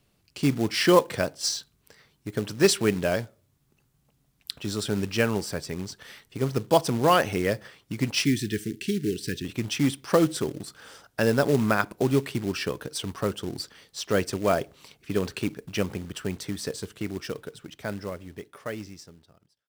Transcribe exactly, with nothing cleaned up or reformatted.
keyboard shortcuts, you come to this window, which is also in the general settings. If you come to the bottom right here, you can choose a different keyboard setup. You can choose Pro Tools, and then that will map all your keyboard shortcuts from Pro Tools straight away, if you don't want to keep jumping between two sets of keyboard shortcuts, which can drive you a bit crazy sometimes.